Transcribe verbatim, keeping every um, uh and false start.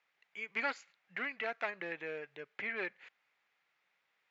it, because during that time the, the the period